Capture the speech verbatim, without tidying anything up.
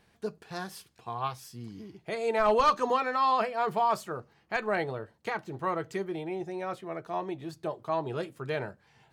The Pest Posse. Hey, now, welcome one and all. Hey, I'm Foster, Head Wrangler, Captain Productivity, and anything else you want to call me, just don't call me late for dinner.